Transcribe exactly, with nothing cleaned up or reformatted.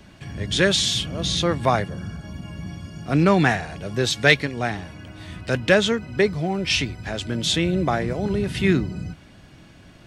exists a survivor, a nomad of this vacant land. The desert bighorn sheep has been seen by only a few.